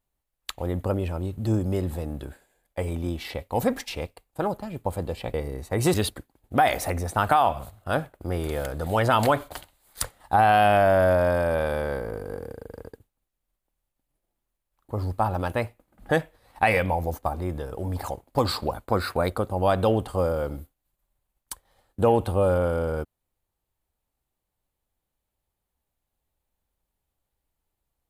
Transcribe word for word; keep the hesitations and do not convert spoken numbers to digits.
On est le premier janvier deux mille vingt-deux. Et les chèques. On fait plus de chèques. Ça fait longtemps que je n'ai pas fait de chèques. Et ça n'existe plus. Ben, ça existe encore, hein? Mais euh, de moins en moins. Euh... Quoi je vous parle le matin? Hein? Hey, bon, on va vous parler de Omicron. Pas le choix, pas le choix. Écoute, on va avoir d'autres... Euh, d'autres... Euh,